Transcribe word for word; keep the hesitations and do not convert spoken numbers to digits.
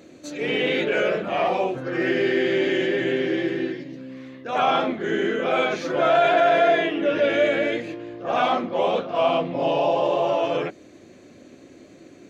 Frieden aufbringt. Dank überschwänglich, dank Gott am Morgen.